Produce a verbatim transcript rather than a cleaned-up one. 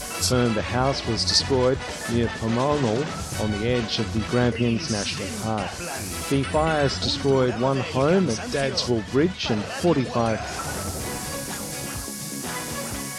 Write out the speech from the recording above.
Soon the house was destroyed near Pomonal on the edge of the Grampians National Park. The fires destroyed one home at Dadsville Bridge and forty-five